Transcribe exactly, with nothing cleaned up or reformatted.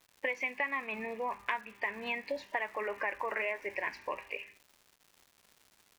presentan a menudo aditamentos para colocar correas de transporte.